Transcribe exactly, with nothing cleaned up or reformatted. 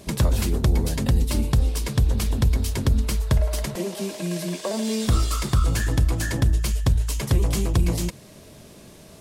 touch for your aura and energy. Take it easy on me. Take it easy.